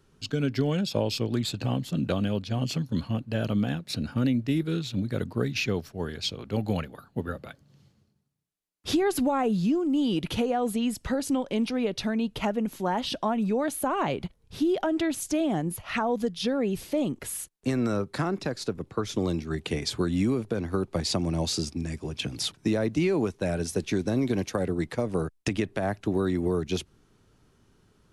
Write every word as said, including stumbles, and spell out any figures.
is going to join us. Also, Lisa Thompson, Donnell Johnson from Hunt Data Maps and Hunting Divas, and we got a great show for you, so don't go anywhere. We'll be right back. Here's why you need K L Z's personal injury attorney, Kevin Flesh, on your side. He understands how the jury thinks. In the context of a personal injury case where you have been hurt by someone else's negligence, the idea with that is that you're then going to try to recover to get back to where you were just